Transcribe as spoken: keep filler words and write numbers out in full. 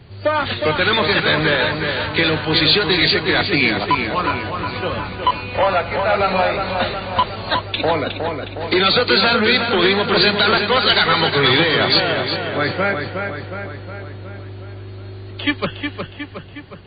Pero tenemos que entender que la oposición tiene que ser creativa. Hola, hola, ¿qué está hablando ahí? Hola, hola. Y nosotros en San Luis pudimos presentar las cosas, ganamos con ideas. ¿Qué pasa? ¿Qué pasa? ¿Qué pasa?